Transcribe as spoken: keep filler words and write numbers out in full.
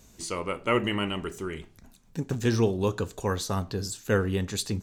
So that that would be my number three. I think the visual look of Coruscant is very interesting.